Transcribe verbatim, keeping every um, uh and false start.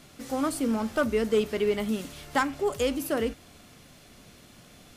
कौनसी मंतव्य दे परिबे नहीं। तांको ए विषय